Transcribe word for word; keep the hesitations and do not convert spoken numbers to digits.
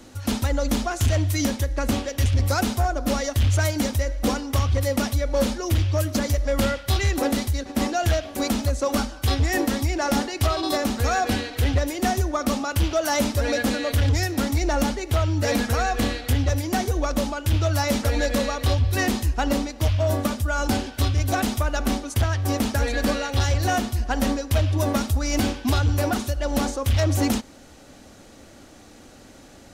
I know you pass send for your check, cause you get this the Godfather boy. Sign your debt, one buck, you never hear about Louis culture, yet me work clean when they kill. Me no left weakness, so I bring in, bring in all of the gun them come. Bring them in, you a go mad and go lie down. Me tell you bring in, bring in all of the gun them come. Bring them in, you a go mad and go lie down. Me go a Brooklyn, and then me go over Bronx. To the Godfather, people start give dance. Me go Long Island, and then me went to over Queen. Man, them a said them was up M six.